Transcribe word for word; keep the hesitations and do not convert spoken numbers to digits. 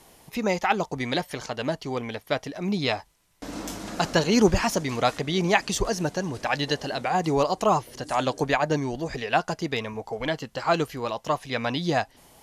فيما يتعلق بملف الخدمات والملفات الأمنية. التغيير بحسب مراقبين يعكس أزمة متعددة الأبعاد والأطراف تتعلق بعدم وضوح العلاقة بين مكونات التحالف والأطراف اليمنية